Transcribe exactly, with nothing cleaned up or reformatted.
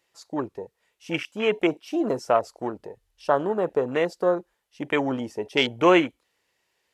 asculte și știe pe cine să asculte, și anume pe Nestor și pe Ulise, cei doi